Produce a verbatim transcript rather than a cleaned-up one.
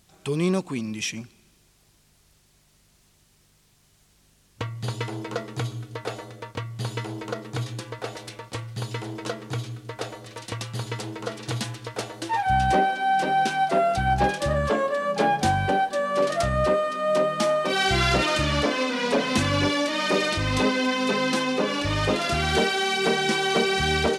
Tonino quindici.